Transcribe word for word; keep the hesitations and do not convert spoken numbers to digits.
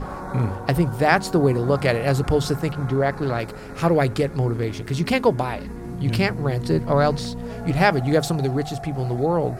Mm. I think that's the way to look at it, as opposed to thinking directly like, how do I get motivation? Because you can't go buy it. You mm. can't rent it, or else you'd have it. You have some of the richest people in the world